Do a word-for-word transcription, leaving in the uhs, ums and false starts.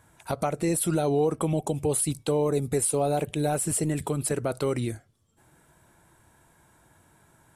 Aparte de su labor como compositor, empezó a dar clases en el conservatorio.